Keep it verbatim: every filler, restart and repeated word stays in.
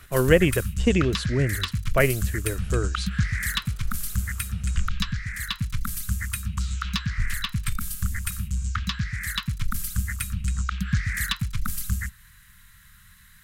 Already the pitiless wind was biting through their furs.